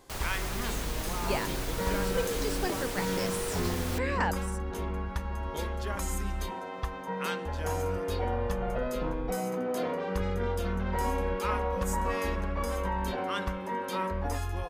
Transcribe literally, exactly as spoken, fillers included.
Yeah. Maybe he just went for breakfast. Perhaps.